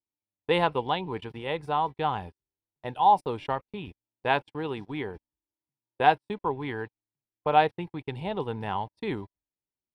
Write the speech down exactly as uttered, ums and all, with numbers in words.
They have the language of the exiled guys, and also sharp teeth. That's really weird. That's super weird, but I think we can handle them now, too.